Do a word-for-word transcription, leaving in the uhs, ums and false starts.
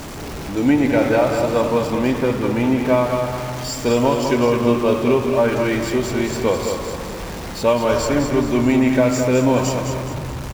Duminica de astăzi a fost numită Duminica strămoșilor după trup ai lui Iisus Hristos, sau mai simplu, Duminica strămoșă.